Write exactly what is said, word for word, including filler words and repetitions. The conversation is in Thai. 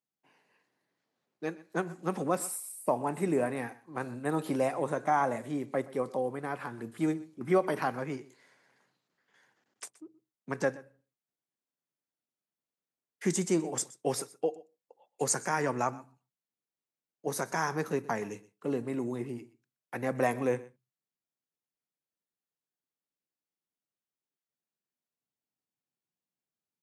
งั้นงั้นงั้นผมว่าสองวันที่เหลือเนี่ยมันไม่ต้องคิดแล้วโอซาก้าแหละพี่ไปเกียวโตไม่น่าทันหรือพี่หรือพี่ว่าไปทันวะพี่มันจะคือจริงๆโอโอโอโอซาก้ายอมรับโอซาก้าไม่เคยไปเลยก็เลยไม่รู้ไงพี่อันเนี้ยแบงค์เลย